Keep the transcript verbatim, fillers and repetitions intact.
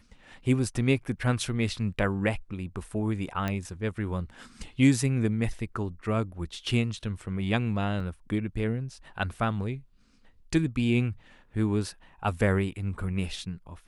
He was to make the transformation directly before the eyes of everyone, using the mythical drug which changed him from a young man of good appearance and family to the being who was a very incarnation of